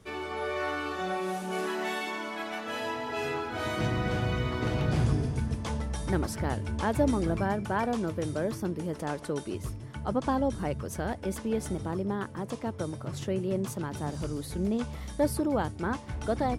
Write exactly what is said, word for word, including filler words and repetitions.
नमस्कार, आज मंगलबार बाह्र नोभेम्बर सन् दुई हजार चौबिस। अब पालो भएको छ एसबीएस नेपालीमा आजका प्रमुख अस्ट्रेलियन समाचारहरू सुन्ने र सुरुवातमा गत